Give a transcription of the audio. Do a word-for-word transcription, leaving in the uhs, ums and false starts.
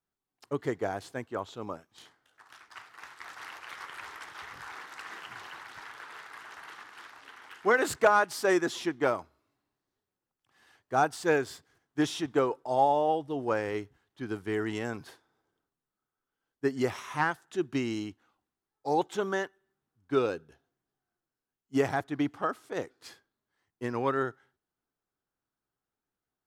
Okay, guys, thank you all so much. Where does God say this should go? God says this should go all the way to the very end. That you have to be ultimate good. You have to be perfect in order